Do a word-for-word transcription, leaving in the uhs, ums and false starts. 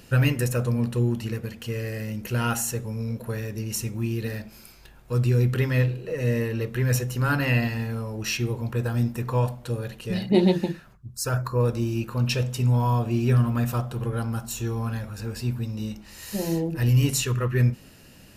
Sicuramente è stato molto utile perché in classe comunque devi seguire. Oddio, i prime- eh, le prime settimane uscivo completamente cotto perché un sacco di concetti nuovi, io non ho mai fatto programmazione, cose così, quindi Mm. all'inizio proprio